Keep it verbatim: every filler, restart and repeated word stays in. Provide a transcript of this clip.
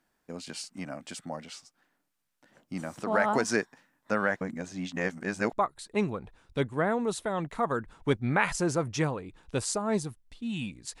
It was just, you know, just more just, you know, the well, requisite, the requisite is the Bucks, England. The ground was found covered with masses of jelly the size of peas,